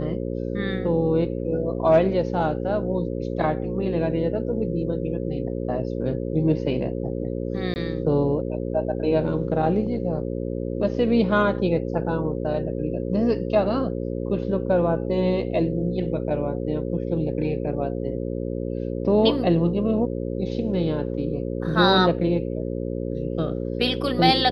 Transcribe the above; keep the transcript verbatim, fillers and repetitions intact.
है तो हम्म। एक ऑयल जैसा आता है, वो स्टार्टिंग में ही लगा दिया जाता है, तो भी दीमक वीमक नहीं लगता है, इसमें भी सही रहता है फिर। तो हम्म। ऐसा लकड़ी का काम करा लीजिएगा। वैसे भी हाँ ठीक, अच्छा काम होता है लकड़ी का। जैसे क्या था, कुछ लोग करवाते हैं एल्युमिनियम का करवाते हैं, कुछ लोग लकड़ी का करवाते हैं। तो नहीं। एल्युमिनियम में वो फिनिशिंग नहीं आती है जो हाँ, लकड़ी के। हाँ। बिल्कुल। तो मैं